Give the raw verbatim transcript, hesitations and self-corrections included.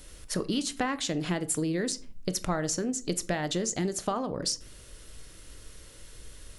So each faction had its leaders, its partisans, its badges, and its followers.